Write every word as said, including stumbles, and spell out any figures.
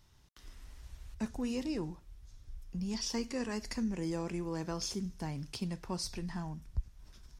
Y gwir yw, ni allai gyrraedd Cymru o rywle fel Llundain cyn y post-brynhawn.